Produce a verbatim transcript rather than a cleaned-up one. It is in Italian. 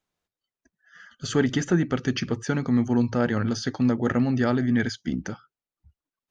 La sua richiesta di partecipazione come volontario nella seconda guerra mondiale viene respinta.